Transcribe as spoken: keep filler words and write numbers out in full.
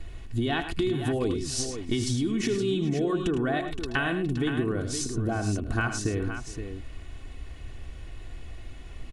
The active voice is usually more direct and vigorous than the passive.